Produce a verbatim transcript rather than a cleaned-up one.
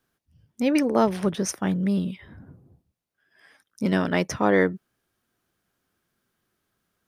Maybe love will just find me. You know, and I taught her